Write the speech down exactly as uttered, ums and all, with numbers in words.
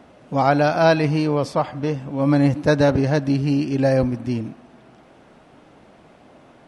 وعلى آله وصحبه ومن اهتدى بهديه إلى يوم الدين.